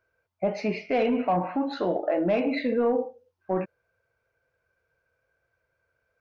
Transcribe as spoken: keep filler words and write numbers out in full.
Het systeem van voedsel- en medische hulp voor